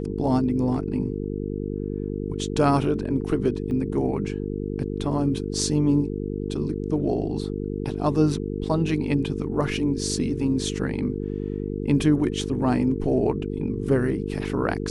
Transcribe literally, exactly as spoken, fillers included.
blinding lightning, which darted and quivered in the gorge, at times seeming to lick the walls, at others plunging into the rushing, seething stream, into which the rain poured in very cataracts